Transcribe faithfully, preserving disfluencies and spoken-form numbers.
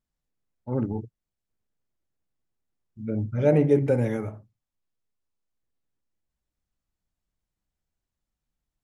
قول قول. ده انت غني جدا يا جدع.